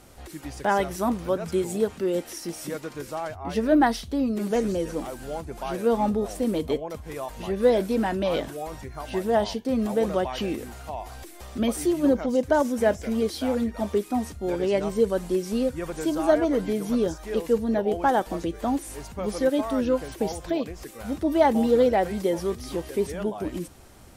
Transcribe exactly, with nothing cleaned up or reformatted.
Par exemple, votre désir peut être ceci. Je veux m'acheter une nouvelle maison. Je veux rembourser mes dettes. Je veux aider ma mère. Je veux acheter une nouvelle voiture. Mais si vous ne pouvez pas vous appuyer sur une compétence pour réaliser votre désir, si vous avez le désir et que vous n'avez pas la compétence, vous serez toujours frustré. Vous pouvez admirer la vie des autres sur Facebook ou Instagram.